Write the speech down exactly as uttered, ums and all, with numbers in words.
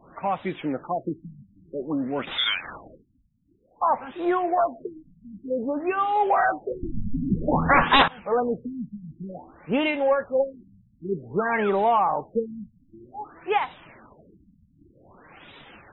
coffees from the coffee that we were. Oh, you work. You work. Well, let me tell you something. You didn't work with Johnny Law, okay? Yes.